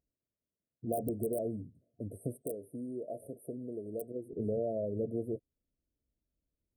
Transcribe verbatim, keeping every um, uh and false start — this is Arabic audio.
لا بجري قوي. انت شفت في اخر فيلم لولاد رزق اللي هو ولاد رزق